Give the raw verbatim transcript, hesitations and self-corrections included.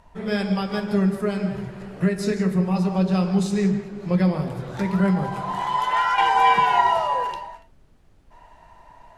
Man, my mentor and friend, great singer from Azerbaijan, Muslim Magomed. Thank you very much.